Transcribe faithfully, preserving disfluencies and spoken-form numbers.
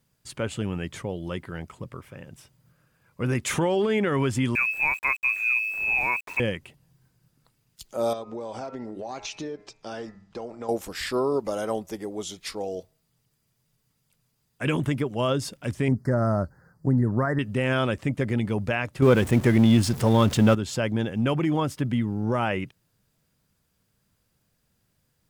especially when they troll Laker and Clipper fans. Were they trolling, or was he big? Uh, well, having watched it, I don't know for sure, but I don't think it was a troll. I don't think it was. I think uh, when you write it down, I think they're going to go back to it. I think they're going to use it to launch another segment, and nobody wants to be right